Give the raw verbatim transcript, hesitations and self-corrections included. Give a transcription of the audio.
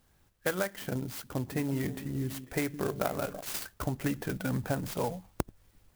Elections continue to use paper ballots completed in pencil.